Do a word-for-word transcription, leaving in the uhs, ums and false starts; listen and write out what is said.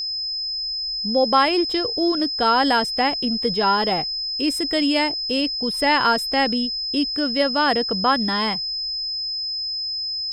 Mobile च हून काल आस्तै इंतजार ऐ इस करियै एह् कुसै आस्तै बी इक व्यवहारक ब्हान्ना ऐ।